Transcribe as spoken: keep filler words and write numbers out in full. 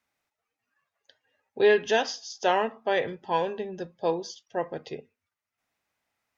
We'll just start by impounding the post property.